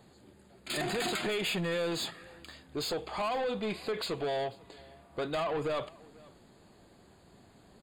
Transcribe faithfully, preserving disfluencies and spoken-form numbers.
Anticipation is, this will probably be fixable, but not without